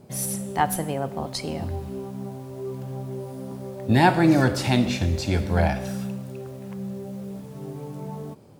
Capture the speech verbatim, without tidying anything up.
that's available to you. Now bring your attention to your breath.